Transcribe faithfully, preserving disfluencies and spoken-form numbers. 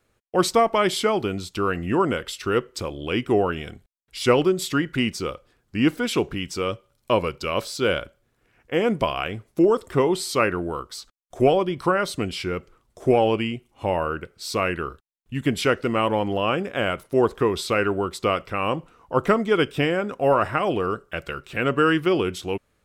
Or stop by Sheldon's during your next trip to Lake Orion. Sheldon Street Pizza, the official pizza of a Duff Set. And by Fourth Coast Cider Works, quality craftsmanship, quality hard cider. You can check them out online at fourth coast cider works dot com or come get a can or a howler at their Canterbury Village location.